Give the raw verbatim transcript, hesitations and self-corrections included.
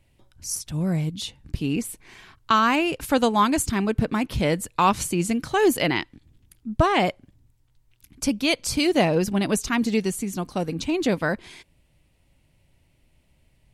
storage piece, I, for the longest time, would put my kids' off-season clothes in it. But to get to those, when it was time to do the seasonal clothing changeover,